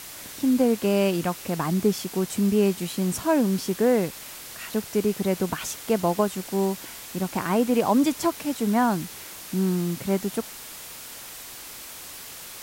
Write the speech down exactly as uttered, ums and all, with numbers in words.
힘들게 이렇게 만드시고 준비해 주신 설 음식을 가족들이 그래도 맛있게 먹어주고 이렇게 아이들이 엄지척 해주면 음 그래도 좀